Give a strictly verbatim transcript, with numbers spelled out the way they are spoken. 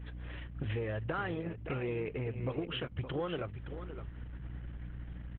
ועדיין ברור שהפתרון אליו